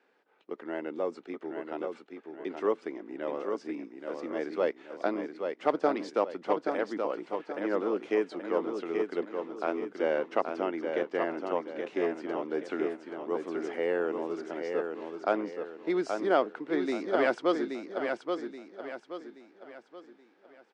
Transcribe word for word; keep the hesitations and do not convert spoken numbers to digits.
looking around, and loads of people were kind of people interrupting him, you know, as he, you know, as he made his way. And Trapattoni stopped and talked to everybody. And, you know, little kids would come and sort of look at him, and uh, Trapattoni would get down and talk to the kids, you know, and they'd sort of ruffle his hair and all this kind of stuff. And he was, you know, completely, I mean, I suppose, I mean, I suppose, I mean, I suppose, I mean, I suppose,